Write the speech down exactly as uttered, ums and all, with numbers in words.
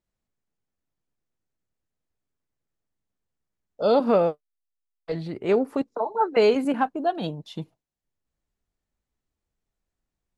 Aham. Eu fui só uma vez e rapidamente.